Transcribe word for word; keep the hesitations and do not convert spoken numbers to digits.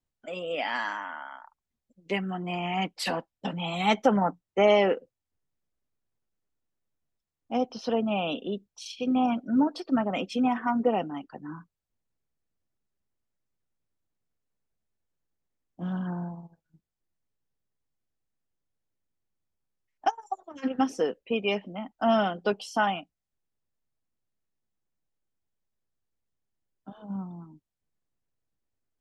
いやー、でもね、ちょっとね、と思って、えっと、それね、一年、もうちょっと前かな、一年半ぐらい前かな。うん。ああります。ピーディーエフ ね。うん、ドキサイン。うん。